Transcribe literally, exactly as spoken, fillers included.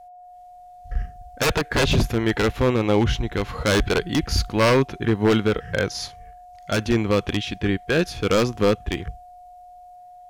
Это качество микрофона наушников HyperX Cloud Revolver S. один, два, три, четыре, пять, раз, два, три.